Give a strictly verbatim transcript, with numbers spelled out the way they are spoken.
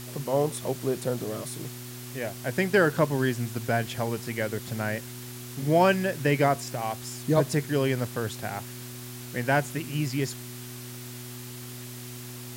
for Bones. Hopefully it turns around soon. Yeah, I think there are a couple reasons the bench held it together tonight. One, they got stops, yep. particularly in the first half. I mean, that's the easiest